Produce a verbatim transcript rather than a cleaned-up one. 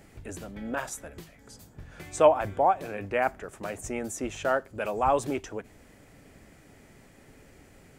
is the mess that it makes. So I bought an adapter for my C N C Shark that allows me to